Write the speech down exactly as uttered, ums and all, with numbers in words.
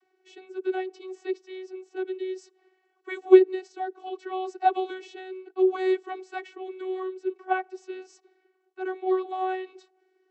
of the nineteen sixties and seventies, we've witnessed our culture's evolution away from sexual norms and practices that are more aligned